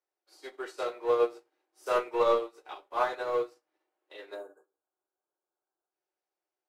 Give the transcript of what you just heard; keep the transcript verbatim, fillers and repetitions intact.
super sun glows, sun glows, albinos, and then